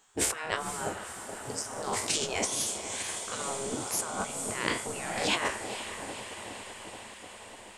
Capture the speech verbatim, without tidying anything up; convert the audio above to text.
find our zone of genius, um, something that we are have